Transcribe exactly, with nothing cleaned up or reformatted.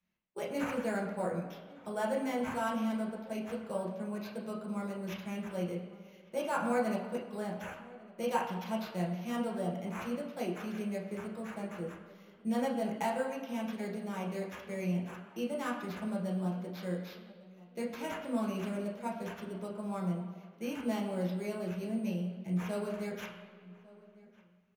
Witnesses are important. Eleven men saw and handled the plates of gold from which the Book of Mormon was translated. They got more than a quick glimpse. They got to touch them, handle them, and see the plates using their physical senses. None of them ever recanted or denied their experience, even after some of them left the church. Their testimonies are in the preface to the Book of Mormon. These men were as real as you and me, and so was their